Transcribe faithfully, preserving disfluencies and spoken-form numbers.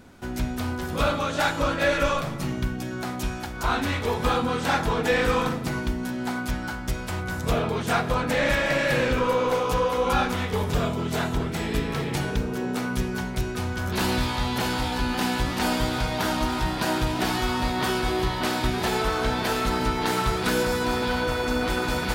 Vamos jaconeiro, amigo, vamos jaconeiro. Vamos jaconeiro, amigo, vamos jaconeiro.